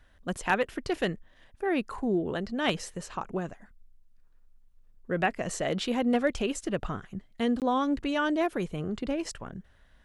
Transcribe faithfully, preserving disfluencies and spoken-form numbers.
Let's have it for tiffin. Very cool and nice this hot weather." Rebecca said she had never tasted a pine, and longed beyond everything to taste one.